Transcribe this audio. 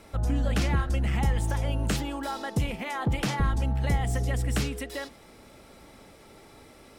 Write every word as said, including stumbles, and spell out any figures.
Byder jer min hals, der er ingen tvivl om, at det her, det er min plads, at jeg skal sige til dem.